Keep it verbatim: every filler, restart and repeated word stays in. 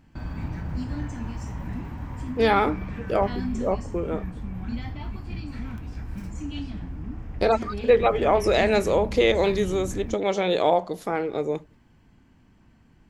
Ja, ja, ist auch cool, ja. Ja, das wird dir, glaube ich, auch so N S O K und dieses Lied schon wahrscheinlich auch gefallen. Also,